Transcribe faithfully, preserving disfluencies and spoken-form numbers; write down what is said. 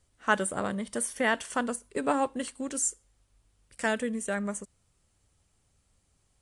Hat es aber nicht. Das Pferd fand das überhaupt nicht gut. Es, ich kann natürlich nicht sagen, was das